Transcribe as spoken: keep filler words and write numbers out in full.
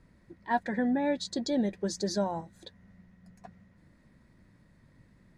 after her marriage to Dimit was dissolved.